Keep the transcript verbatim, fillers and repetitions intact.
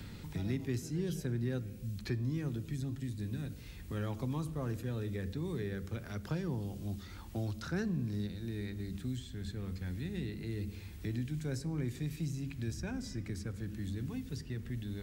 Et l'épaissir, ça veut dire tenir de plus en plus de notes. Voilà, on commence par les faire les gâteaux et après, après on, on, on traîne les, les, les touches sur le clavier. Et, et, et de toute façon, l'effet physique de ça, c'est que ça fait plus de bruit parce qu'il n'y a plus de...